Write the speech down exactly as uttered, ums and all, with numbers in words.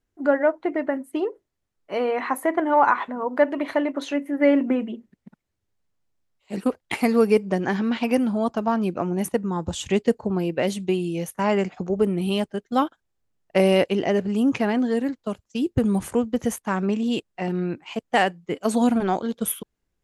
جربت ببنسين. آه، حسيت ان هو احلى، هو بجد بيخلي بشرتي زي البيبي. حلو حلو جدا. اهم حاجة ان هو طبعا يبقى مناسب مع بشرتك وما يبقاش بيساعد الحبوب ان هي تطلع. آه الأدابلين كمان غير الترطيب المفروض بتستعملي آم، حتة قد أصغر من عقلة الصباع.